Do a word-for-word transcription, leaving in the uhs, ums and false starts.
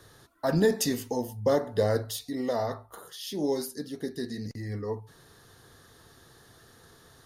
A native of Baghdad, Iraq, she was educated in Europe.